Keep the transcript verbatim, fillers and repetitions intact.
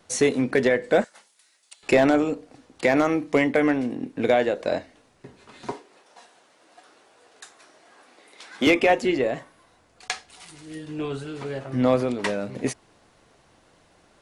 से inkjet canal Canon printer में लगाया जाता है। ये क्या चीज है? नोजल वगैरह नोजल वगैरह इस